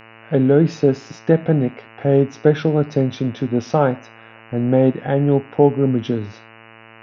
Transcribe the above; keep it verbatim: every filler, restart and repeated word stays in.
Aloysius Stepanek paid special attention to the site and made annual pilgrimages.